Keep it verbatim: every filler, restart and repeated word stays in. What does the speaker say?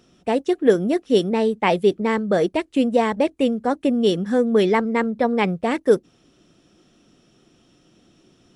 cái chất lượng nhất hiện nay tại Việt Nam bởi các chuyên gia betting có kinh nghiệm hơn mười lăm năm trong ngành cá cược.